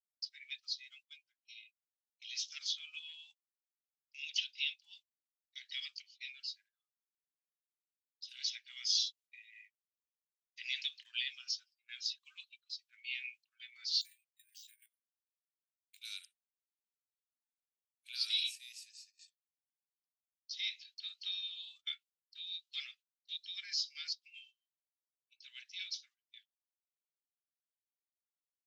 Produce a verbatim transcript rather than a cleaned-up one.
experimentos se dieron cuenta que el estar solo mucho tiempo acaba atrofiando el cerebro. ¿Sabes? Acabas eh, teniendo problemas al final psicológicos y también problemas en, en el cerebro. Claro. Claro, sí, sí, sí. Sí, sí. sí tú, tú, tú, bueno, tú, tú eres más como introvertido o extrovertido.